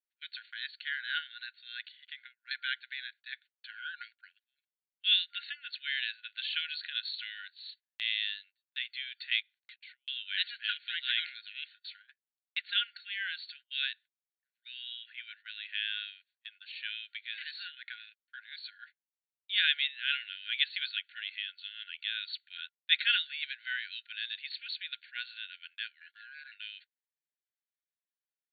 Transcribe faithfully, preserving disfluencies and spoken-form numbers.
what's her face, Karen Allen, it's like he can go right back to being a dick to her, no problem. Well, the thing that's weird is that the show just kind of starts, and they do take control away from him, but like, to his office, right? It's unclear as to what role he would really have in the show, because he's not like a producer. Yeah, I mean, I don't know, I guess he was like pretty hands-on, I guess, but they kind of leave it very open-ended. He's supposed to be the president of a network, I don't know if